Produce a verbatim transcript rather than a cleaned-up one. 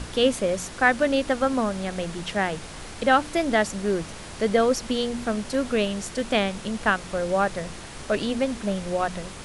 cases, carbonate of ammonia may be tried. It often does good, the dose being from two grains to ten in camphor water, or even plain water.